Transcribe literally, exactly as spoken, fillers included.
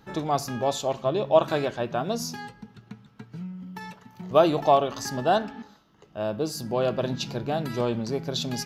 tugmasini bosish orqali orqaga qaytamiz va yuqori qismidan biz boya birinchi kirgan joyimizga kirishimiz